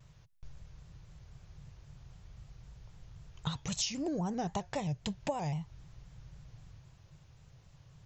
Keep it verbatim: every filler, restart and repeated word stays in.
а почему она такая тупая